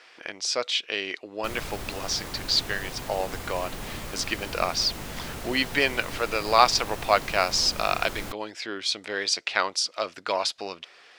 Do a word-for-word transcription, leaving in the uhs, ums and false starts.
and such a wonderful blessing to experience all that God has given to us. We've been, for the last several podcasts, uh, I've been going through some various accounts of the Gospel of